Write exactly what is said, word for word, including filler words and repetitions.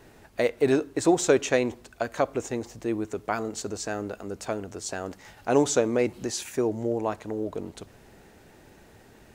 It, it's also changed a couple of things to do with the balance of the sound and the tone of the sound, and also made this feel more like an organ. To